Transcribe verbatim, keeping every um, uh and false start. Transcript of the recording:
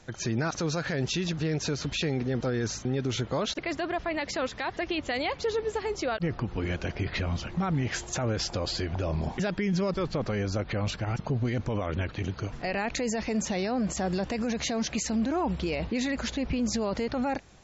akcyjna. Chcę zachęcić, więcej osób sięgnie, to jest nieduży koszt. Jakaś dobra, fajna książka w takiej cenie, czy żeby zachęciła? Nie kupuję takich książek. Mam ich całe stosy w domu. Za pięć złotych co to jest za książka? Kupuję poważnie tylko. Raczej zachęcająca, dlatego że książki są drogie. Jeżeli kosztuje pięć złotych, to warto